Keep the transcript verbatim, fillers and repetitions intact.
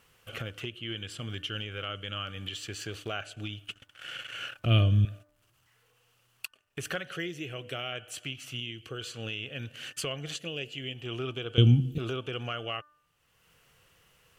kind of take you into some of the journey that I've been on in just this, this last week. Um, it's kind of crazy how God speaks to you personally, and so I'm just going to let you into a little bit about a little bit of my walk.